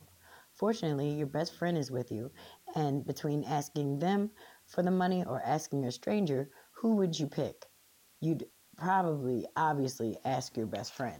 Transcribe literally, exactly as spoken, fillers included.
Fortunately, your best friend is with you, and between asking them for the money or asking a stranger, who would you pick? You'd probably, obviously, ask your best friend.